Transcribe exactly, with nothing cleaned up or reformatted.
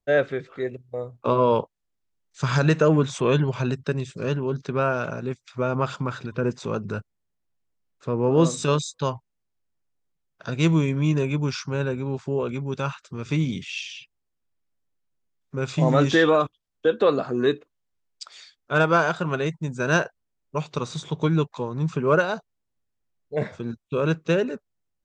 خافف كده اه. اه. فحليت اول سؤال وحليت تاني سؤال وقلت بقى الف بقى مخمخ لتالت سؤال ده. اه. فببص يا اسطى، اجيبه يمين اجيبه شمال اجيبه فوق اجيبه تحت، مفيش. وعملت ايه مفيش. بقى؟ كتبت ولا حليت؟ انا بقى اخر ما لقيتني اتزنقت، رحت رصص له كل القوانين في الورقة في السؤال التالت.